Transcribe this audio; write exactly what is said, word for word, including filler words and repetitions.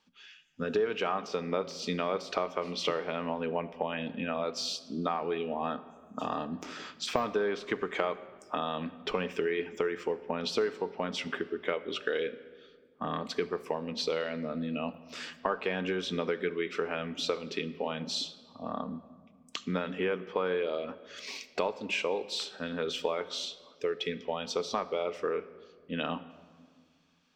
And then David Johnson, that's, you know, that's tough having to start him, only one point. You know, that's not what you want. Um, Stephon Diggs, Cooper Kupp, um, twenty-three, thirty-four points. thirty-four points from Cooper Kupp is great. Uh, it's a good performance there. And then, you know, Mark Andrews, another good week for him, seventeen points. Um, and then he had to play uh, Dalton Schultz in his flex, thirteen points. That's not bad for, you know,